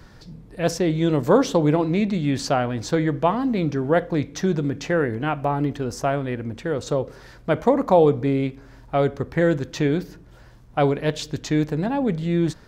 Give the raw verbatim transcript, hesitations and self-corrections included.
S A universal, we don't need to use silane. So you're bonding directly to the material. You're not bonding to the silanated material. So my protocol would be, I would prepare the tooth, I would etch the tooth, and then I would use